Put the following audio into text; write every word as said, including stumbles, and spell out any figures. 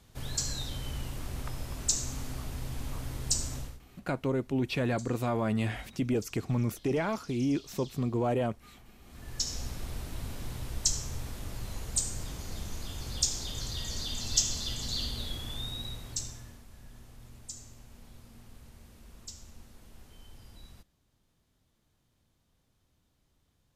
которые получали образование в тибетских монастырях и, собственно говоря,